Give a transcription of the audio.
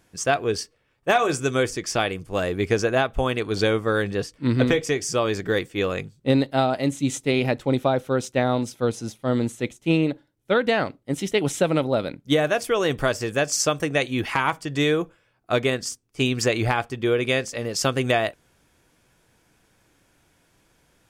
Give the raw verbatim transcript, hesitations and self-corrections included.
So that was that was the most exciting play because at that point it was over and just mm-hmm. a pick six is always a great feeling. And uh, N C State had twenty-five first downs versus Furman's sixteen. Third down, N C State was seven of eleven. Yeah, that's really impressive. That's something that you have to do against teams that you have to do it against, and it's something that